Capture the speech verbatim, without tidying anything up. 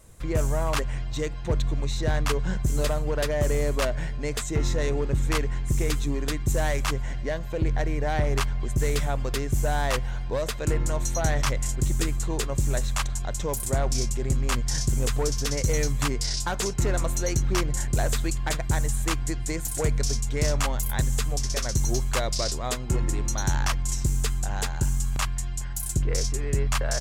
Be around it, jackpot kumushando zinorangura kareba. Next year shy wanna fit schedule really tight. Young fella at it right, we stay humble this side. Boss fella no fight, we keep it cool no flash. I told Brad we are getting in. Some your boys in the M V. I could tell I'm a slay queen. Last week I got on sick. Did this boy got the game on and the smoke kinda gooka, but I'm going to the mat. Ah, schedule really tight.